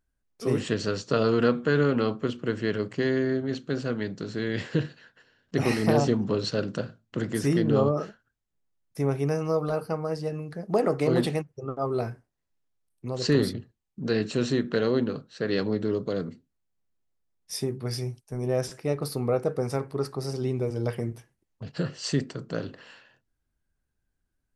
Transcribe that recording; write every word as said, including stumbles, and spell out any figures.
Uy, ¿sí? esa está dura, pero no, pues prefiero que mis pensamientos se difundan así en voz alta, porque es que Sí, no. no, ¿te imaginas no hablar jamás ya nunca? Bueno, que hay mucha Uy, gente que no habla, no de por sí. sí, de hecho sí, pero uy, no, sería muy duro para mí. Sí, pues sí, tendrías que acostumbrarte a pensar puras cosas lindas de la gente. Sí, total.